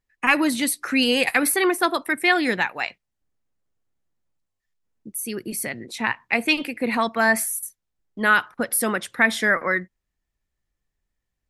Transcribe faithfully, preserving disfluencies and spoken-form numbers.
I was just create, I was setting myself up for failure that way. Let's see what you said in the chat. I think it could help us not put so much pressure or